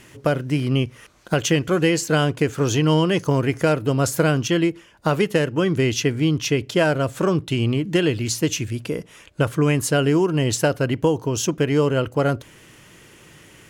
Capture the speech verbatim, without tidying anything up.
Pardini. Al centrodestra anche Frosinone con Riccardo Mastrangeli, a Viterbo invece vince Chiara Frontini delle liste civiche. L'affluenza alle urne è stata di poco superiore al quaranta